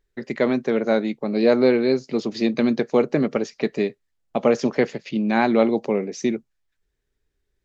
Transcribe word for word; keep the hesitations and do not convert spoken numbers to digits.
prácticamente, ¿verdad? Y cuando ya lo eres lo suficientemente fuerte, me parece que te aparece un jefe final o algo por el estilo.